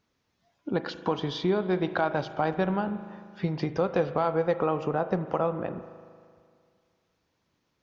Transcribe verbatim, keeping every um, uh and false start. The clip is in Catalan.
L'exposició dedicada a Spider-Man fins i tot es va haver de clausurar temporalment.